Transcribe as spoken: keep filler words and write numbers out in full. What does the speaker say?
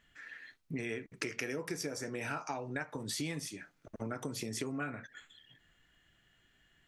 eh, que creo que se asemeja a una conciencia, a una conciencia humana.